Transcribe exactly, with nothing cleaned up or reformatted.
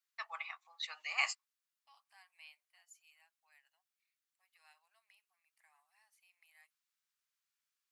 te pones en función de eso. Totalmente así, de acuerdo. Pues yo hago lo mismo, mi trabajo es así, mira.